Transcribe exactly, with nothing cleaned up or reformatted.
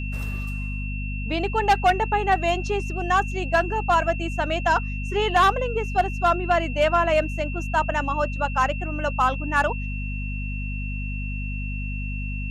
వినుకొండ కొండపైన వేంచేసి ఉన్న శ్రీ గంగా పార్వతి సమేత శ్రీ రామలింగేశ్వర స్వామి వారి దేవాలయం శంకుస్థాపన మహోత్సవ కార్యక్రమంలో పాల్గొన్నారు.